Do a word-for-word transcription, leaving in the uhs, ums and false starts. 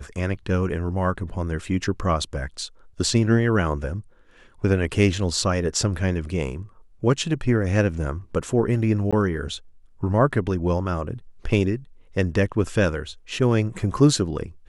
with anecdote and remark upon their future prospects, the scenery around them, with an occasional sight at some kind of game. What should appear ahead of them but four Indian warriors, remarkably well mounted, painted, and decked with feathers, showing conclusively